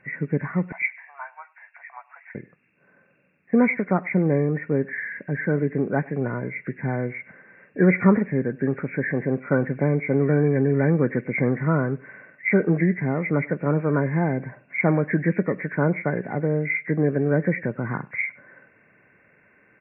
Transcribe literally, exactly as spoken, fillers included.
who could help us. He must have dropped some names which I surely didn't recognize because it was complicated being proficient in current events and learning a new language at the same time. Certain details must have gone over my head. Some were too difficult to translate, others didn't even register perhaps.